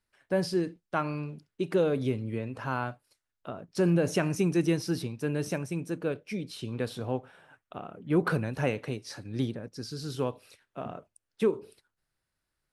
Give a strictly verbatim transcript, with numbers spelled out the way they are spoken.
但是当一个演员他呃真的相信这件事情，真的相信这个剧情的时候，呃，有可能他也可以成立的，只是是说呃就